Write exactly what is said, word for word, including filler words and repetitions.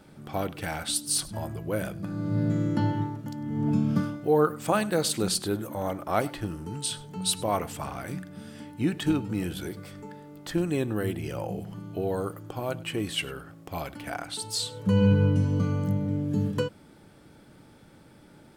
podcasts on the web. Or find us listed on iTunes, Spotify, YouTube Music, TuneIn Radio, or Podchaser Podcasts.